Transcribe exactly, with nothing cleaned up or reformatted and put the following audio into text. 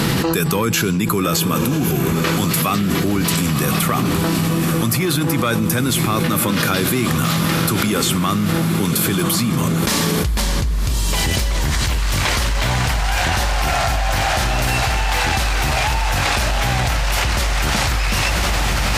Der deutsche Nicolás Maduro und wann holt ihn der Trump? Und hier sind die beiden Tennispartner von Kai Wegner, Tobias Mann und Philipp Simon.